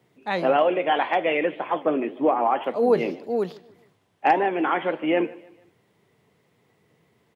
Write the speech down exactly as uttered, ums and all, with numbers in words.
ايوه. طب اقول لك على حاجه هي لسه حاصله من اسبوع او عشرة ايام. قول قول. انا من عشرة ايام